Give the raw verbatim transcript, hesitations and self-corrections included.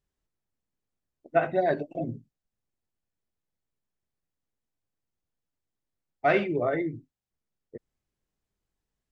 لا فيها ادغام. ايوه ايوه.